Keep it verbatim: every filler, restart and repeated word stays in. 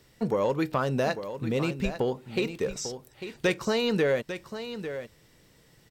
world, we find that world, we many, find people that many people hate this. Hate they claim they're they claim they're